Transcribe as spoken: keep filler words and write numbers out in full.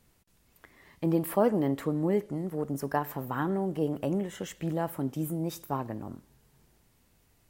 In den folgenden Tumulten wurden sogar Verwarnungen gegen englische Spieler von diesen nicht wahrgenommen.